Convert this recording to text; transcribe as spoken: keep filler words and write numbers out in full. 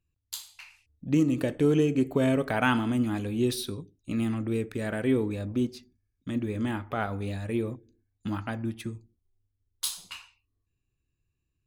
Dini katoli gikwero karama me nywalo Yesu I nino dwe pyera aryo wiye abic me dwe me apar wiye aryo mwaka ducu.